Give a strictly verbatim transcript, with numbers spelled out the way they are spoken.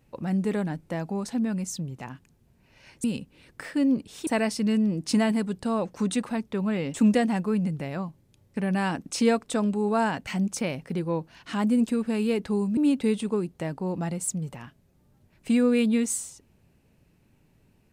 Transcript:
만들어놨다고 설명했습니다. 큰 사라 씨는 지난해부터 구직 활동을 중단하고 있는데요. 그러나 지역 정부와 단체 그리고 한인교회의 도움이 돼주고 있다고 말했습니다. 브이오에이 뉴스